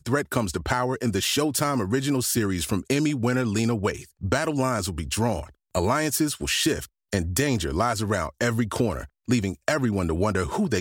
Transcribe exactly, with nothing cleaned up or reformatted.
threat comes to power in the Showtime original series from Emmy winner Lena Waithe. Battle lines will be drawn, alliances will shift, and danger lies around every corner, leaving everyone to wonder who they